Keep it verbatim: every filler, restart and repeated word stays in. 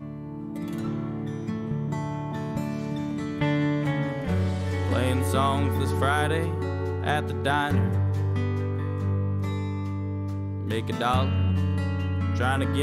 Playing songs this Friday at the diner. Make a dollar, trying to get